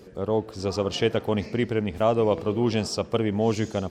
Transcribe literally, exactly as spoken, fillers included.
Rok za završetak onih pripremnih radova produžen sa prvog ožujka na